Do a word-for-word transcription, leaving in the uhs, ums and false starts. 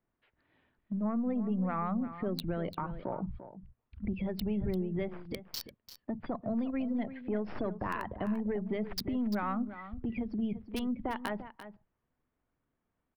Normally being wrong feels really awful because we resist it. That's the only reason it feels so bad. And we resist being wrong because we think that us